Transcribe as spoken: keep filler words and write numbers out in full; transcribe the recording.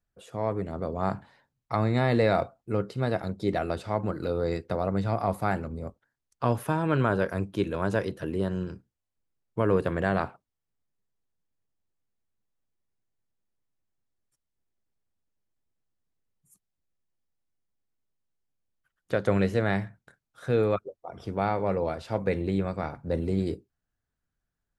ชอบอยู่นะแบบว่าเอาง่ายๆเลยแบบรถที่มาจากอังกฤษอะเราชอบหมดเลยแต่ว่าเราไม่ชอบอัลฟาแอนด์โรเมโออัลฟามันมาจากอังกฤษหรือว่าจากอิตาเลียนว่าโรจำไม่ได้ละเจาะจงเลยใช่ไหมคือว่าคิดว่าวาโลอะชอบเบนลี่มากกว่าเบนลี่